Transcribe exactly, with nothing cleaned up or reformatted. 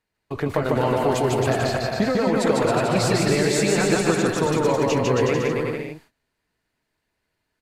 Confront the law enforcement pass. You don't know what's going on. He's sitting there, seeing how this person's throwing garbage and burning.